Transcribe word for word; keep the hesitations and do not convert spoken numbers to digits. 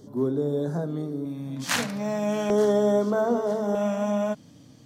گل همیشه من